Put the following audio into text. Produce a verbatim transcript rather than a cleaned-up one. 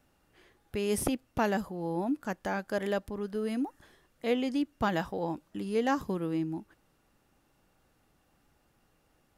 பேசி பழகுவோம் කතා කරලා පුරුදු වෙමු எழுதி பழகுவோம் ලියලා හුරු වෙමු